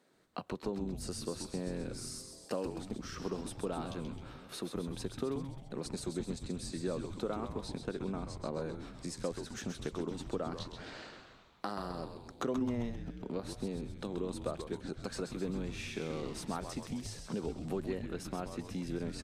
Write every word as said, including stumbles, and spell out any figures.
A potom se vlastně stal vlastně už vodohospodářem v soukromém sektoru. Vlastně souběžně s tím si dělal doktorát vlastně tady u nás, ale získal si zkušenosti jako vodohospodář. A kromě vlastně toho vodohospodářství, tak se taky věnuješ Smart Cities, nebo vodě ve Smart Cities, věnuješ